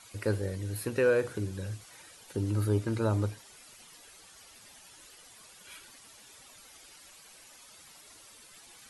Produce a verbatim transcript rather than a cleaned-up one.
هكذا يعني. بس انت ايه رأيك في ال- في النظريتين دول عامة؟